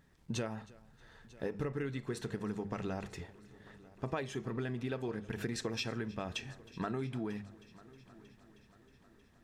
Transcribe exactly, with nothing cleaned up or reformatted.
Già, è proprio di questo che volevo parlarti. Papà ha i suoi problemi di lavoro e preferisco lasciarlo in pace, ma noi due...